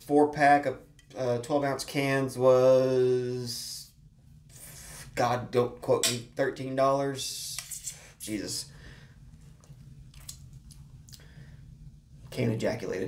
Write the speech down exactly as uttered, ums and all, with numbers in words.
four pack of uh, twelve ounce cans was, God, don't quote me, thirteen dollars. Jesus. Can ejaculated.